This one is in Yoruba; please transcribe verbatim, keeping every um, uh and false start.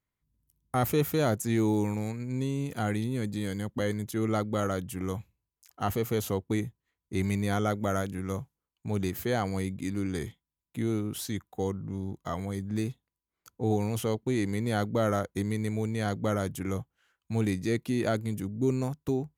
Afẹ́fẹ́ àti oòrùn ní àríyànjiyàn nípa ẹni tí ó lágbára jùlọ. Afẹ́fẹ́ sọ pé, èmi ni alágbára jùlọ, mo lè fẹ́ àwọn igi lulẹ̀ kí ó sì kọlu àwọn ilé. Oòrùn sọ pé, èmi ní agbára, èmi ni mo ní agbára jùlọ, mo lè jẹ́ kí aginjù gbóná tó